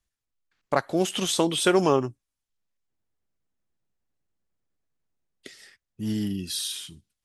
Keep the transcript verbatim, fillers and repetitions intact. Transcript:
para a construção do ser humano. Isso.